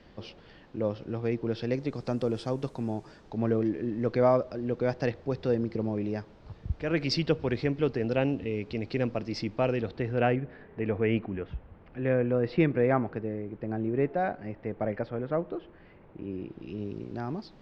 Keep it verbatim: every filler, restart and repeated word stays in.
los, los vehículos eléctricos, tanto los autos como, como lo, lo, que va, lo que va a estar expuesto de micromovilidad. ¿Qué requisitos, por ejemplo, tendrán eh, quienes quieran participar de los test drive de los vehículos? Lo, lo de siempre, digamos, que, te, que tengan libreta este, para el caso de los autos y, y nada más.